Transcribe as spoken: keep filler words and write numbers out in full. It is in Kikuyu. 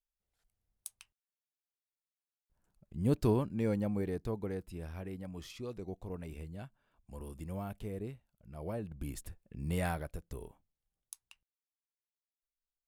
Nyũtũ nĩyo nyamũ ĩrĩa ĩtongoretie harĩ nyamũ ciothe gũkorwo na ihenya, mũrũthi nĩ wa kerĩ na wildebeest nĩ ya gatatũ.